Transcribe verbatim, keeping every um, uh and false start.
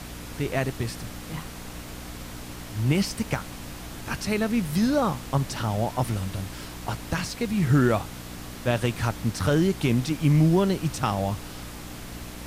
Det er det bedste. Ja. Næste gang, der taler vi videre om Tower of London. Og der skal vi høre, hvad Richard den tredje gemte i murene i Tower.